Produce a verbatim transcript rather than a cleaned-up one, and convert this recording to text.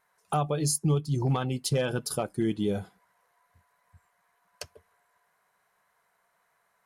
Aber ist nur die humanitäre Tragödie.